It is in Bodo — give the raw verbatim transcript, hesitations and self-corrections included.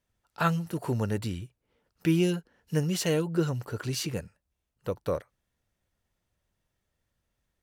आं दुखु मोनो दि बेयो नोंनि सायाव गोहोम खोख्लैसिगोन। (डक्टर)